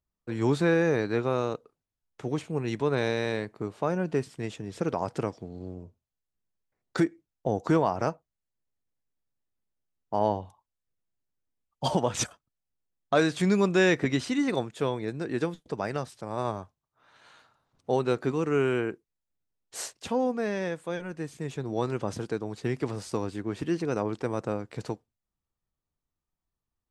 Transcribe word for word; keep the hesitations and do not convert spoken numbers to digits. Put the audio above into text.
요새 내가 보고 싶은 거는 이번에 그 파이널 데스티네이션이 새로 나왔더라고. 그, 어, 그 영화 알아? 어, 어, 맞아. 아, 이제 죽는 건데 그게 시리즈가 엄청 옛날, 예전부터 많이 나왔었잖아. 어, 내가 그거를 처음에 파이널 데스티네이션 일을 봤을 때 너무 재밌게 봤었어가지고 시리즈가 나올 때마다 계속